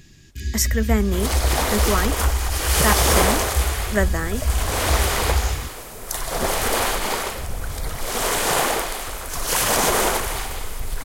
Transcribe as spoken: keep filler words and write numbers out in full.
ysgrifennu y gwaith, darllen, fyddai,